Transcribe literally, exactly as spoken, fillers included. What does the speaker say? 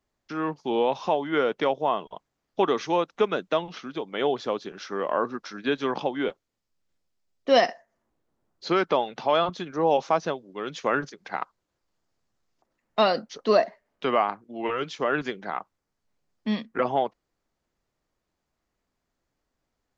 师和皓月调换了，或者说根本当时就没有萧琴师，而是直接就是皓月。对，所以等陶阳进去之后，发现五个人全是警察，呃，对，对吧？五个人全是警察，嗯，然后